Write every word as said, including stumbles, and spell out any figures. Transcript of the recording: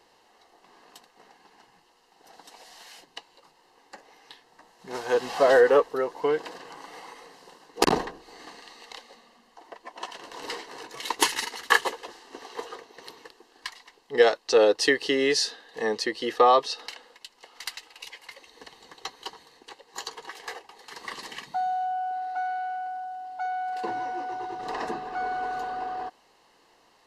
Go ahead and fire it up real quick. Got uh, two keys and two key fobs.